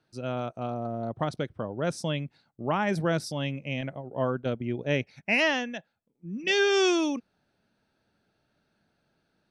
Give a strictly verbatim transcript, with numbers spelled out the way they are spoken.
Uh, uh, Prospect Pro Wrestling, Rise Wrestling, and R W A. And new